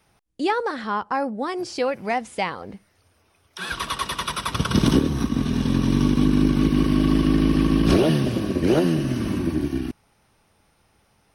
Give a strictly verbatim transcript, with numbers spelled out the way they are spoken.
Yamaha R one short rev sound.